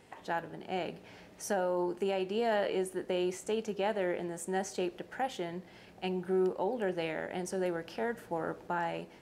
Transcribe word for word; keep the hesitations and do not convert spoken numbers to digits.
hatch out of an egg. So the idea is that they stayed together in this nest-shaped depression and grew older there, and so they were cared for by